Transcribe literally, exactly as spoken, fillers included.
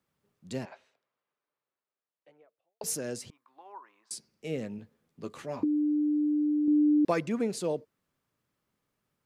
death. And yet Paul says he glories in the cross. By doing so,